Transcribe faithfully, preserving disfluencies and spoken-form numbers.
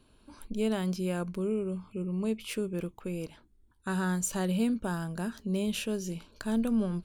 ry'erangi ya bururu ririmu ebicu birikwera ahansi hariho empanga n'enshozi kandi omu